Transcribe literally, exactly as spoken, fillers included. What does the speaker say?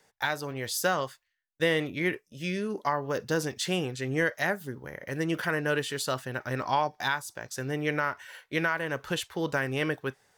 as on yourself, then you you are what doesn't change, and you're everywhere. And then you kind of notice yourself in in all aspects. And then you're not you're not in a push-pull dynamic with